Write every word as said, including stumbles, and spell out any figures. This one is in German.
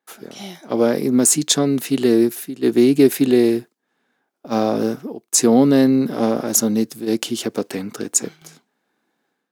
Okay. Ja. Aber man sieht schon viele, viele Wege, viele äh, Optionen, äh, also nicht wirklich ein Patentrezept.